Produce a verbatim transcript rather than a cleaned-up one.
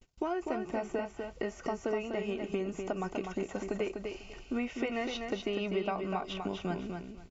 Whilst M-Pesa is considering the headwinds the market faces today, we finished the day without much movement.